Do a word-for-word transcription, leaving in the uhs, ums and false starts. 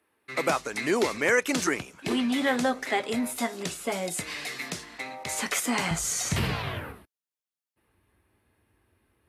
About the new American dream. We need a look that instantly says, success.